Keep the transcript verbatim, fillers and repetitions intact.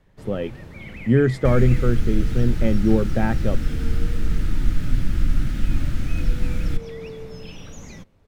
It's like you're starting first baseman and your backup